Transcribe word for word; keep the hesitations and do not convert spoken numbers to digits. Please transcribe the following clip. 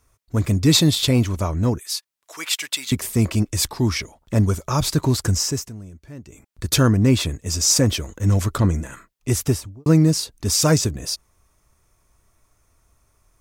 When conditions change without notice, quick strategic thinking is crucial. And with obstacles consistently impending, determination is essential in overcoming them. It's this willingness, decisiveness,